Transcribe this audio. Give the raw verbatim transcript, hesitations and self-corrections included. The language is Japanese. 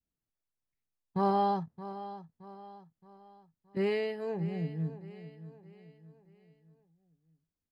ああ、ええ、うんうんうん。